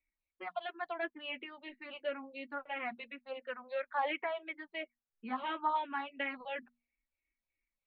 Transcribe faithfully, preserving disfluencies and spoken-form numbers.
तो मतलब मैं थोड़ा क्रिएटिव भी फील करूंगी, थोड़ा हैप्पी भी फील करूंगी, और खाली टाइम में जैसे यहाँ वहाँ माइंड डाइवर्ट